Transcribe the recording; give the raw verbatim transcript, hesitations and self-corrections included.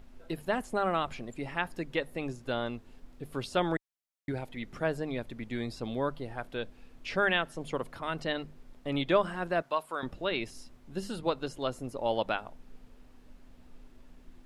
if that's not an option, if you have to get things done, if for some reason you have to be present, you have to be doing some work, you have to churn out some sort of content, and you don't have that buffer in place, this is what this lesson's all about.